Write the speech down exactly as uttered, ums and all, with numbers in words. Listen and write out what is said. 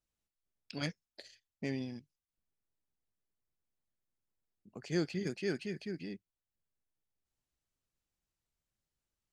Ouais, mais OK, OK, OK, OK, OK, OK.